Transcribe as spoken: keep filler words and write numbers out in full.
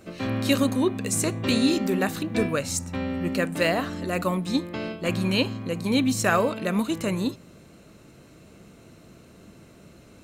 qui regroupe sept pays de l'Afrique de l'Ouest, le Cap-Vert, la Gambie, la Guinée, la Guinée-Bissau, la Mauritanie,